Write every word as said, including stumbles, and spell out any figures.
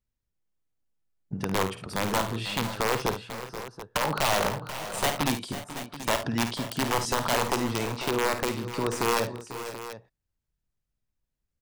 Entendeu? Tipo, são exemplos distintos pra você. Então, cara, se aplique. Se aplique que você é um cara inteligente. Eu acredito que você